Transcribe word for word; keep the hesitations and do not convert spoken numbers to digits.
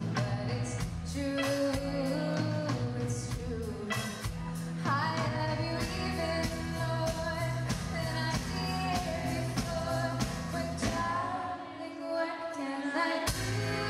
But it's true, it's true. I love you even more than I did before. But darling, what can I do?